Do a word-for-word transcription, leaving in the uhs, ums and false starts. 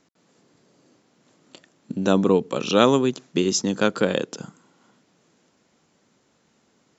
добро пожаловать песня какая то